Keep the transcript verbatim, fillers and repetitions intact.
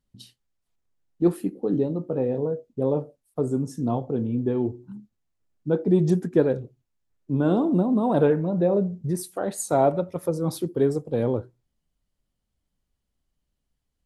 E eu fico olhando para ela e ela fazendo sinal para mim, daí eu não acredito que era ela. Não, não, não, era a irmã dela disfarçada para fazer uma surpresa para ela.